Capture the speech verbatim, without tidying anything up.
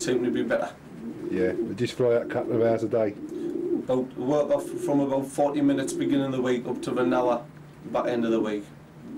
Seem to be better. Yeah, we just fly out a couple of hours a day. About work off from about forty minutes beginning of the week up to an hour back end of the week.